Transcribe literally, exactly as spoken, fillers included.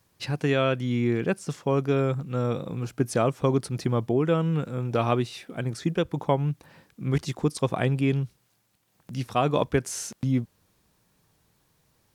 Ich hatte ja die letzte Folge eine ähm, Spezialfolge zum Thema Bouldern. Ähm, da habe ich einiges Feedback bekommen. Möchte ich kurz darauf eingehen. Die Frage, ob jetzt die